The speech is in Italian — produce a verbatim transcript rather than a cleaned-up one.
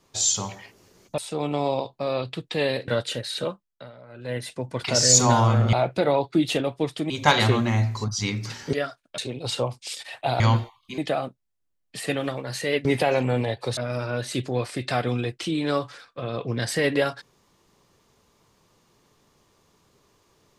Adesso. Sono eh, tutte per accesso, eh, lei si può Che portare una, sogno. eh, però qui c'è In l'opportunità, Italia sì, non è così. via, sì, lo so. Eh, Io, l'opportunità, se non ha una sedia, in Italia non è così. Eh, si può affittare un lettino, eh, una sedia.